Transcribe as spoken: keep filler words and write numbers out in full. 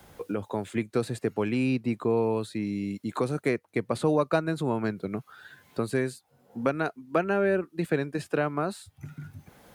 los conflictos este, políticos y, y cosas que, que pasó Wakanda en su momento, ¿no? Entonces, van a, van a haber diferentes tramas